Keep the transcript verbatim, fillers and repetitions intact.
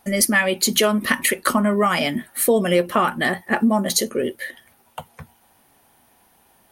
and is married to John Patrick Connor Ryan, formerly a partner at Monitor Group.